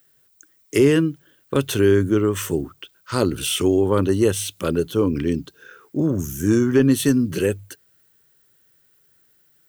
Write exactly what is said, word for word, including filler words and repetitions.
En var trög ur fot, halvsovande, gäspande, tunglynt, ovulen i sin drätt.